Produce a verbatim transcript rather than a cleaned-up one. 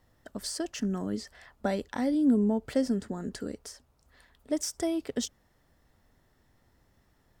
of such a noise by adding a more pleasant one to it. Let's take a